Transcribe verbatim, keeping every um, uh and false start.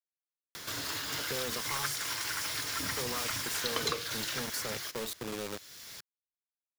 There is a hospital lodge facility and campsite close to the river.